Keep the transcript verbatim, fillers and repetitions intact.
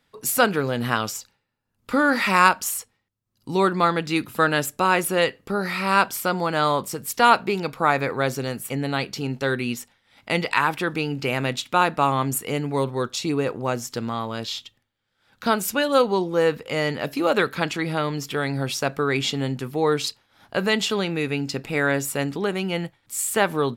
Sunderland House. Perhaps Lord Marmaduke Furness buys it, perhaps someone else. It stopped being a private residence in the nineteen thirties, and after being damaged by bombs in World War Two, it was demolished. Consuelo will live in a few other country homes during her separation and divorce, eventually moving to Paris and living in several